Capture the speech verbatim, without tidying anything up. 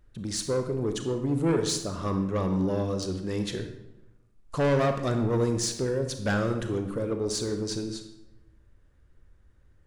to be spoken which will reverse the humdrum laws of nature, call up unwilling spirits bound to incredible services.